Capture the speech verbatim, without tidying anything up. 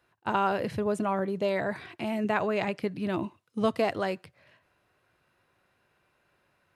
uh, if it wasn't already there. And that way I could, you know, look at like